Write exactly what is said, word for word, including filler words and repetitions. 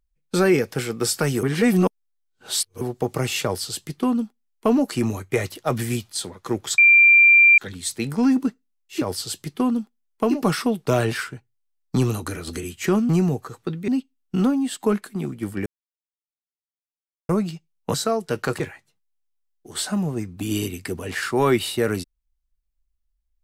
За это же достаю Вильжевину. Снова попрощался с питоном, помог ему опять обвиться вокруг скалистой глыбы, прощался с питоном, помог и пошел дальше. Немного разгорячен, не мог их подбить, но нисколько не удивлен. Дороги он стал так как играть. У самого берега большой серой